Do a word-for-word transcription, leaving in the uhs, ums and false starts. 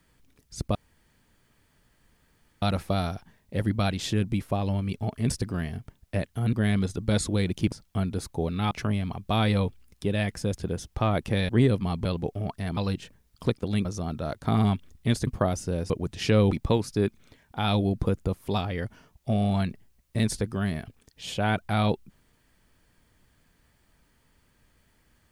Spotify. Everybody should be following me on Instagram at Ungram is the best way to keep underscore Notray in my bio. Get access to this podcast. Three of them available on Amazon. Click the link Amazon dot com. Instant process. But with the show we posted, I will put the flyer on Instagram. Shout out